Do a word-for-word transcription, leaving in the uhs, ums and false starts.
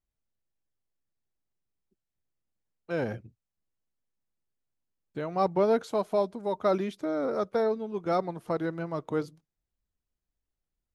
É, tem uma banda que só falta o vocalista, até eu no lugar, mano, faria a mesma coisa.